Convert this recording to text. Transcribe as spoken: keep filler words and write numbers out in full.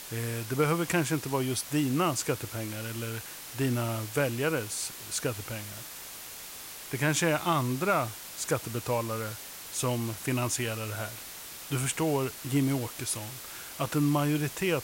Eh, det behöver kanske inte vara just dina skattepengar eller dina väljares skattepengar. Det kanske är andra skattebetalare som finansierar det här. Du förstår, Jimmy Åkesson, att en majoritet